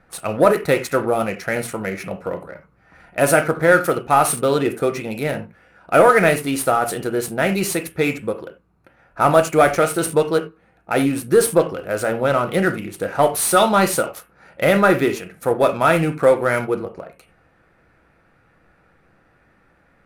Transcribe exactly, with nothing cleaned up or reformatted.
on what it takes to run a transformational program. As I prepared for the possibility of coaching again, I organized these thoughts into this ninety-six page booklet. How much do I trust this booklet? I used this booklet as I went on interviews to help sell myself and my vision for what my new program would look like.